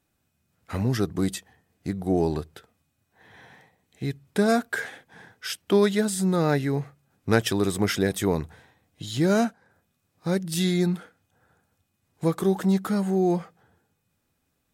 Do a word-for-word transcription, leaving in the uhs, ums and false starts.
а может быть и голод. «Итак, что я знаю?» — начал размышлять он. «Я один, вокруг никого.